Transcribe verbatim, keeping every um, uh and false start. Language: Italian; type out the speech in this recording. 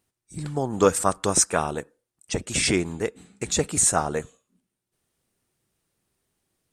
Il mondo è fatto a scale: c'è chi scende e c'è chi sale.